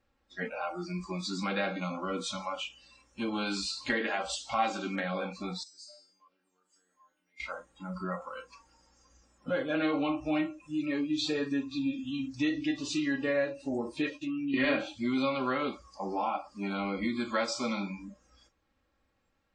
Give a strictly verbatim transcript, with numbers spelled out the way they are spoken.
It's great to have those influences. My dad being on the road so much, it was great to have positive male influences. I worked very hard to make sure I, you know, grew up right. Right. I know at one point, you know, you said that you, you did get to see your dad for fifteen years. Yeah, he was on the road a lot. You know, he did wrestling and